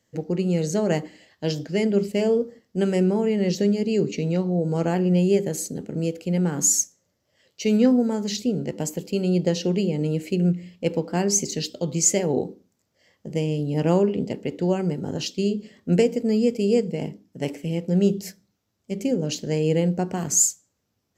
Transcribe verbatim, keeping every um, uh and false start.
Bukuria njerëzore është gdhendur thellë në memorien e çdo njeriu që njohu moralin e jetës nëpërmjet kinemas, që njohu madhështinë dhe pastërtinë e një dashurie në një film epokal siç është Odiseu, dhe një rol interpretuar me madhështi mbetet në jetë i jetëve dhe kthehet në mit. E tillë është dhe Irene Papas.